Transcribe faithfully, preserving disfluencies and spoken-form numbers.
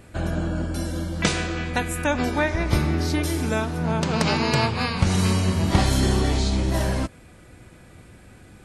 That's the way she loves.